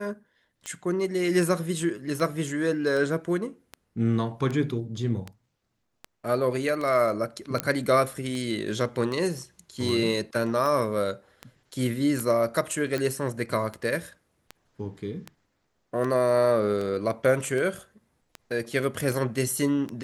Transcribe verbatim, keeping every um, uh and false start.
tu connais les, les arts visu- les arts visuels euh, japonais? Non, pas du tout, dis-moi. Alors, il y a la, la, la calligraphie japonaise, qui Ouais, est un art euh, qui vise à capturer l'essence des caractères. ok. On a euh, la peinture, euh, qui représente des signes,